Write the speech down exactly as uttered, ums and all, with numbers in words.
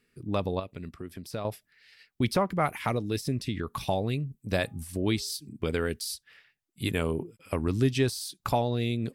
level up and improve himself. We talk about how to listen to your calling, that voice, whether it's, you know, a religious calling